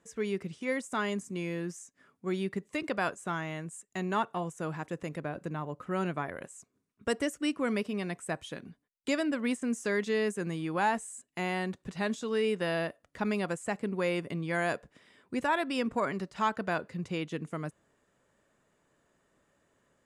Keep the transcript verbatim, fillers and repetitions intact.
where you could hear science news, where you could think about science and not also have to think about the novel coronavirus. But this week, we're making an exception. Given the recent surges in the U S and potentially the coming of a second wave in Europe, we thought it'd be important to talk about contagion from a